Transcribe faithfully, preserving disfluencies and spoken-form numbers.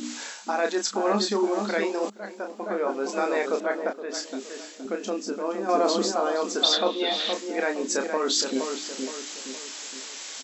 a radziecką Rosją i Ukrainą traktat pokojowy, znany jako traktat ryski, kończący wojnę oraz ustalający wschodnie granice Polski.